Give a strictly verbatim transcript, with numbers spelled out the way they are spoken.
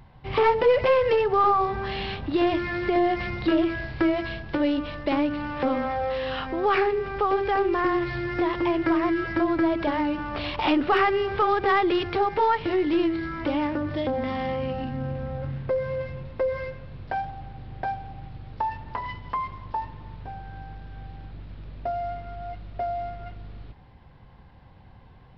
Have you any wool? Yes sir, yes sir, three bags full. One for the master and one for the dog, and one for the little boy who lives down the lane.